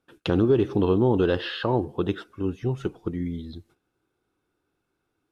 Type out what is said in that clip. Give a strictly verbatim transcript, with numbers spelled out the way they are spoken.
qu'un nouvel effondrement de la chambre d'explosion se produise.